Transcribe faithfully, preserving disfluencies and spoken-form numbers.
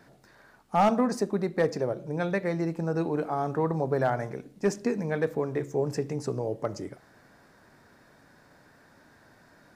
Android security patch level. നിങ്ങളുടെ കയ്യിലിരിക്കുന്നത് ഒരു Android mobile ആണെങ്കിൽ ജസ്റ്റ് നിങ്ങളുടെ ഫോണിൻ്റെ ഫോൺ സെറ്റിംഗ്സ് ഒന്ന് ഓപ്പൺ ചെയ്യുക.